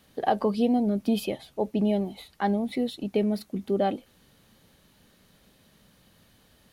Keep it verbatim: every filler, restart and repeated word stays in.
acogiendo noticias, opiniones, anuncios y temas culturales.